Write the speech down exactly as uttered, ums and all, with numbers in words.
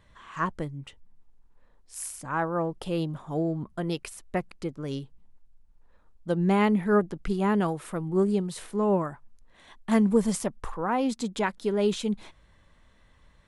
happened. Cyril came home unexpectedly. The man heard the piano from William's floor, and with a surprised ejaculation,